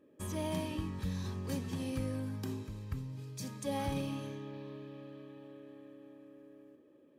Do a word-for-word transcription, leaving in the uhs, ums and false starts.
Stay with you today.